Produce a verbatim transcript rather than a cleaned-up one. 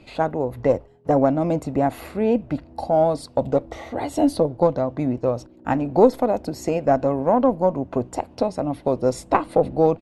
shadow of death, that we're not meant to be afraid because of the presence of God that will be with us. And it goes further to say that the rod of God will protect us, and of course the staff of God